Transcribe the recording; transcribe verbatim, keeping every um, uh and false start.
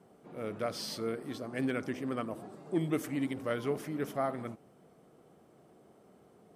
Das ist am Ende natürlich immer dann noch unbefriedigend, weil so viele Fragen dann